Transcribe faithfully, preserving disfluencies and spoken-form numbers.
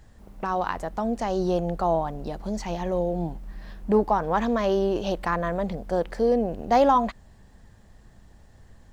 เราอาจจะต้องใจเย็นก่อนอย่าเพิ่งใช้อารมณ์ดูก่อนว่าทำไมเหตุการณ์นั้นมันถึงเกิดขึ้นได้ลอง